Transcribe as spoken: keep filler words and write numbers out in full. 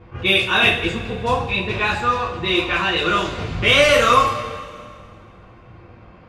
Que, a ver, es un cupón, en este caso, de caja de bronce. Pero